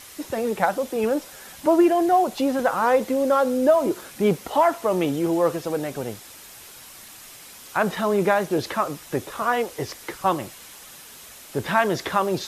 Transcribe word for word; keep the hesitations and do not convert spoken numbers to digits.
these things and cast out demons, but we don't know. Jesus said, I do not know you. Depart from me, you who workers of iniquity. I'm telling you guys, there's the time is coming. The time is coming